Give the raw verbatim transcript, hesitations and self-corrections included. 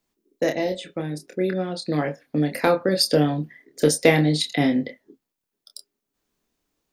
The edge runs three miles north from the Cowper Stone to Stanage End.